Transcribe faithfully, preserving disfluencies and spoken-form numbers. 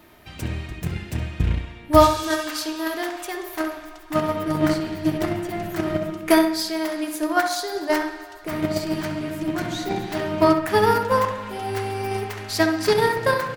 我们亲爱的天父，我们亲爱的天父，感谢你赐我食粮，感谢你赐我食粮，我渴慕你，想见的